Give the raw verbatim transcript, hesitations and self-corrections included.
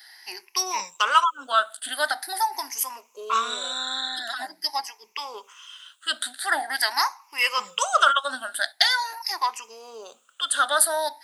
또 응. 날아가는 거야. 길 가다 풍선껌 주워 먹고 아. 또 당겨가지고 또 그게 부풀어 오르잖아? 얘가 응. 또 날아가는 거야. 에옹 해가지고 또 잡아서